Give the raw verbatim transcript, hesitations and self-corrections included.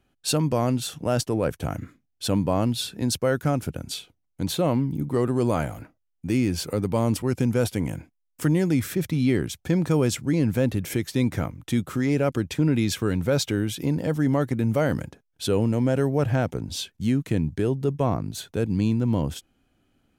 Some bonds last a lifetime. Some bonds inspire confidence. And some you grow to rely on. These are the bonds worth investing in. For nearly fifty years, PIMCO has reinvented fixed income to create opportunities for investors in every market environment. So no matter what happens, you can build the bonds that mean the most.